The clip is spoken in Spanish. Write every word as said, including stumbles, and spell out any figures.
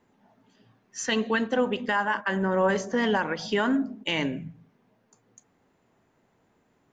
Se encuentra ubicada al noroeste de la región, en